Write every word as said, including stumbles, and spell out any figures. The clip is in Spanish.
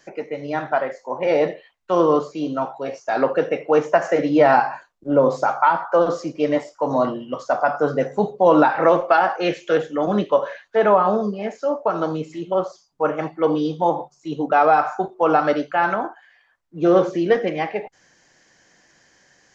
que tenían para escoger, todo sí no cuesta. Lo que te cuesta sería los zapatos, si tienes como los zapatos de fútbol, la ropa, esto es lo único. Pero aún eso, cuando mis hijos, por ejemplo, mi hijo si jugaba fútbol americano, yo sí le tenía que